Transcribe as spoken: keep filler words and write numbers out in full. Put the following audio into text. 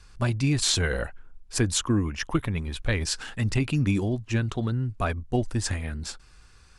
"My dear sir," said Scrooge, quickening his pace, and taking the old gentleman by both his hands,